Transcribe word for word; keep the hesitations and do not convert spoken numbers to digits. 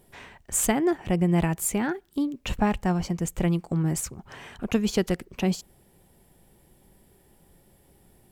Sen, regeneracja i czwarta właśnie to jest trening umysłu. Oczywiście te części